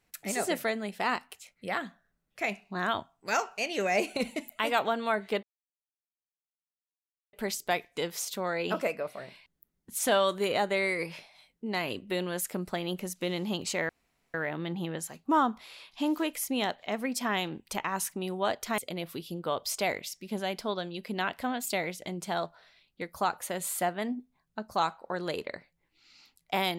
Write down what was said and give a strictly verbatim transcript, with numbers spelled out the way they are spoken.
This is a friendly fact. Yeah. Okay. Wow. Well, anyway. I got one more good perspective story. Okay, go for it. So the other night, Boone was complaining because Boone and Hank share a room, and he was like, Mom, Hank wakes me up every time to ask me what time and if we can go upstairs, because I told him you cannot come upstairs until your clock says seven o'clock or later. And